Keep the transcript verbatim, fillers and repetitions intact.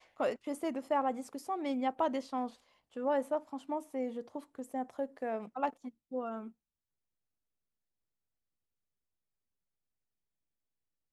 Quand tu essaies de faire la discussion, mais il n'y a pas d'échange. Tu vois, et ça, franchement, c'est, je trouve que c'est un truc euh, voilà, qu'il faut. euh,